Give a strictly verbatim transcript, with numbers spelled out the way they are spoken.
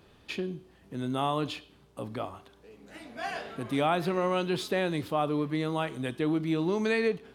in the knowledge of God. Amen. That the eyes of our understanding, Father, would be enlightened, that there would be illuminated